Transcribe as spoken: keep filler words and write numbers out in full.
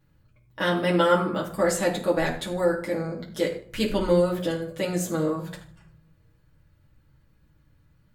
Um, my mom, of course, had to go back to work and get people moved and things moved.